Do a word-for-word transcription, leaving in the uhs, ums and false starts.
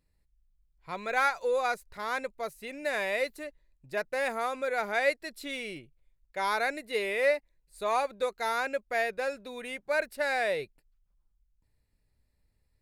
हमरा ओ स्थान पसिन्न अछि जतय हम रहैत छी कारण जे सभ दोकान पैदल दूरी पर छैक।